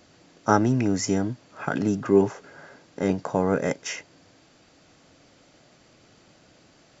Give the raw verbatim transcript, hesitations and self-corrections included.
Army Museum Hartley Grove and Coral Edge